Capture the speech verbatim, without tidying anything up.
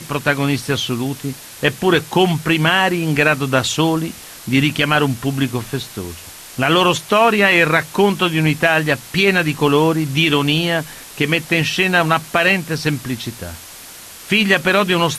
protagonisti assoluti, eppure comprimari in grado da soli di richiamare un pubblico festoso. La loro storia è il racconto di un'Italia piena di colori, di ironia, che mette in scena un'apparente semplicità. Figlia però di uno